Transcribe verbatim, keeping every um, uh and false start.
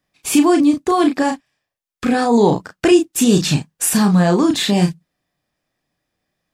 Сегодня только пролог, предтеча, самое лучшее